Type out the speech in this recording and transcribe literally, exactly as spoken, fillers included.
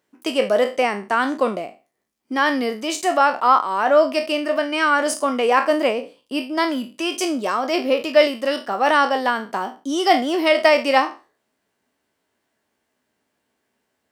ಹೊತ್ತಿಗೆ ಬರುತ್ತೆ ಅಂತ ಅನ್ಕೊಂಡೆ. ನಾನ್ ನಿರ್ದಿಷ್ಟವಾಗ್ ಆ ಆರೋಗ್ಯ ಕೇಂದ್ರವನ್ನೇ ಆರಿಸ್ಕೊಂಡೆ ಯಾಕಂದ್ರೆ ಇದ್ ನನ್ ಇತ್ತೀಚಿನ ಯಾವ್ದೇ ಭೇಟಿಗಳ್ ಇದ್ರಲ್ ಕವರ್ ಆಗಲ್ಲ ಅಂತ ಈಗ ನೀವ್ ಹೇಳ್ತಾ ಇದ್ದೀರಾ.